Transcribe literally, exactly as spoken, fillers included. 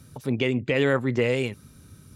and getting better every day and